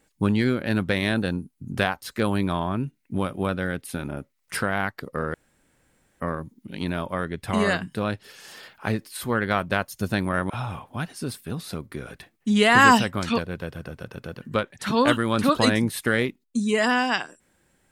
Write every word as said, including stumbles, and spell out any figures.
when you're in a band and that's going on, wh- whether it's in a track or, or, you know, or a guitar yeah. delay, I swear to God, that's the thing where I'm, oh, why does this feel so good? Yeah. It's like going to- da, da, da, da, da, da, da, da. But to- everyone's to- playing straight. Yeah.